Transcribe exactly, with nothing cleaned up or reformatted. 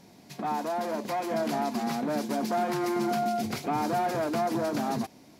Para yo, para yo, nada más, le preparé. Para yo, no, yo, nada más.